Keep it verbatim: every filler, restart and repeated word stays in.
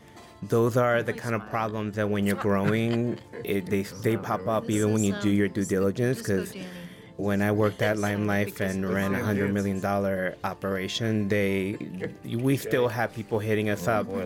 Those are the kind of problems that when you're growing, it, they they pop up even when you do your due diligence. Because when I worked at Lime Life and ran a one hundred million dollars operation, they we still have people hitting us up.